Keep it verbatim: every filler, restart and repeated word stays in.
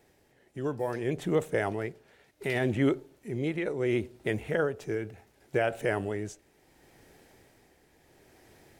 You were born into a family, and you immediately inherited that family's